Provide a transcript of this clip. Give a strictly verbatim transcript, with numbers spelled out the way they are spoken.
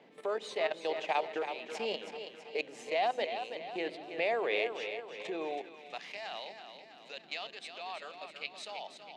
First Samuel chapter eighteen, examining his marriage to Michal, the youngest daughter of King Saul.